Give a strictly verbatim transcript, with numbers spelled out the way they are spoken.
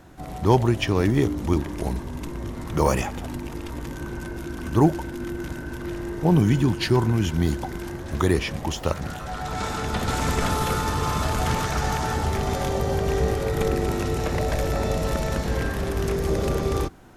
Добрый человек был он, говорят. Вдруг он увидел черную змейку в горящем кустарнике.